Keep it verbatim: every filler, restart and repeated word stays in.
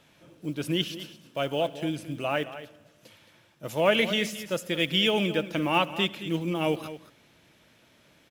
und es nicht bei Worthülsen bleibt. Erfreulich ist, dass die Regierung in der Thematik nun auch